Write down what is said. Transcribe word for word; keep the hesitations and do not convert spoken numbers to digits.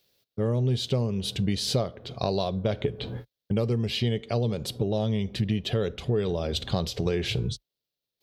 There are only stones to be sucked a la Beckett, and other machinic elements belonging to deterritorialized constellations.